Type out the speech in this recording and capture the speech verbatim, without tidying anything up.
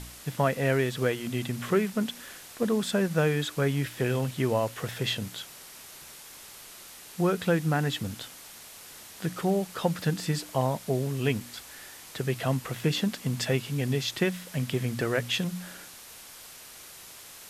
Define areas where you need improvement, but also those where you feel you are proficient. Workload management. The core competencies are all linked. To become proficient in taking initiative and giving direction,